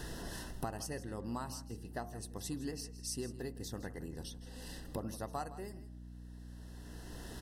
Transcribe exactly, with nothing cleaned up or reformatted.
para ser lo más eficaces posibles siempre que son requeridos. Por nuestra parte,